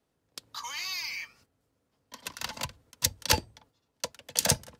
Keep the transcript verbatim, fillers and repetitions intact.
Cream.